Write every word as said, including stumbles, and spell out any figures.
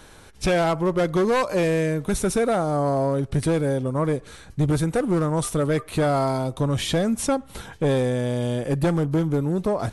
Cioè, proprio a gogo, e questa sera ho il piacere e l'onore di presentarvi una nostra vecchia conoscenza, e, e diamo il benvenuto a